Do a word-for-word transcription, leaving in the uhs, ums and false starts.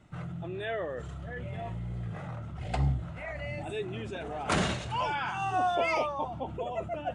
I'm narrower. There you go. There it is. I didn't use that rod. Oh! oh! oh!